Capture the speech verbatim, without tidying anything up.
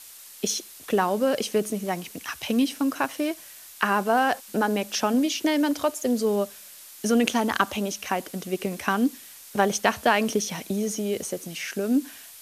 Ich glaube, ich will jetzt nicht sagen, ich bin abhängig von Kaffee, aber man merkt schon, wie schnell man trotzdem so so 'ne kleine Abhängigkeit entwickeln kann, weil ich dachte eigentlich: „Ja, easy, ist jetzt nicht schlimm.“